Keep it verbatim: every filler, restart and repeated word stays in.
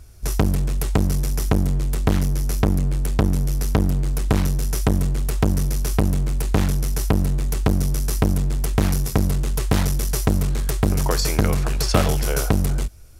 And of course you can go from subtle to